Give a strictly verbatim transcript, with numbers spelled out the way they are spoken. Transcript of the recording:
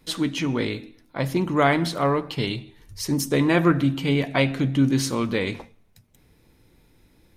switch away. I think rhymes are okay. Since they never decay, I could do this all day.